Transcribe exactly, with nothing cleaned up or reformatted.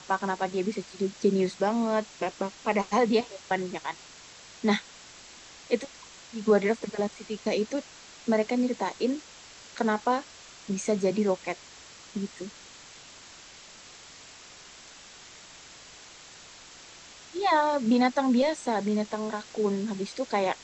apa kenapa dia bisa jadi jenius banget, padahal dia hewan ya kan. Nah, itu di Guardians of the Galaxy tiga itu mereka nyeritain kenapa bisa jadi roket gitu. Iya, binatang biasa, binatang rakun. Habis itu kayak